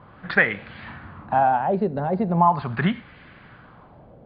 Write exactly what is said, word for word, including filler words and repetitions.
twee. Uh, hij, zit, hij zit normaal dus op drie.